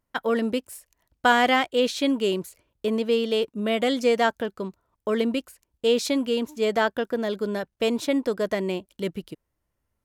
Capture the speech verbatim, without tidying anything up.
Olympics, para Asian games എന്നിവയിലെ medal ജേതാക്കൾക്കും Olympics, Asian games ജേതാക്കൾക്ക് നൽകുന്ന pension തുക തന്നെ ലഭിക്കും.